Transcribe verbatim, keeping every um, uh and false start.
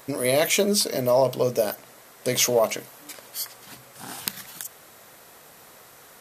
reactions, and I'll upload that. Thanks for watching.